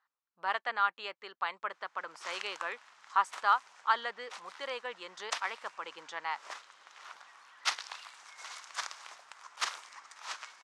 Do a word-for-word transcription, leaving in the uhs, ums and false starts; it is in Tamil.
பரதநாட்டியத்தில் பயன்படுத்தப்படும் சைகைகள் ஹஸ்தா அல்லது முத்திரைகள் என்று அழைக்கப்படுகின்றன.